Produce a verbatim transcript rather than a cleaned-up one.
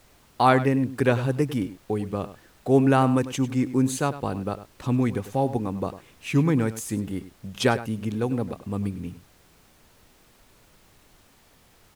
ꯑꯥꯔꯗꯦꯟ ꯒ꯭ꯔꯍꯗꯒꯤ ꯑꯣꯏꯕ ꯀꯣꯝꯂꯥ ꯃꯆꯨꯒꯤ ꯎꯟꯁꯥ ꯄꯥꯟꯕ ꯊꯃꯣꯏꯗ ꯐꯥꯎꯕ ꯉꯝꯕ ꯍ꯭ꯌꯨꯃꯦꯅꯣꯏꯗꯁꯤꯡꯒꯤ ꯖꯥꯇꯤꯒꯤ ꯂꯧꯅꯕ ꯃꯃꯤꯡꯅꯤ꯫